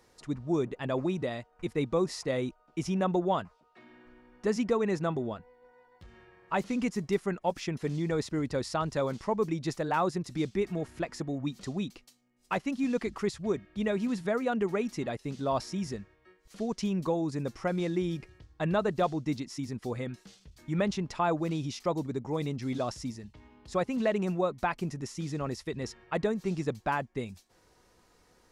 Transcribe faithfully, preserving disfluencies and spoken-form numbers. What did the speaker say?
with Wood, and are we there? If they both stay, is he number one? Does he go in as number one? I think it's a different option for Nuno Espirito Santo and probably just allows him to be a bit more flexible week to week. I think you look at Chris Wood, you know, he was very underrated, I think, last season. fourteen goals in the Premier League, another double-digit season for him. You mentioned Ty Winnie, he struggled with a groin injury last season. So I think letting him work back into the season on his fitness, I don't think is a bad thing.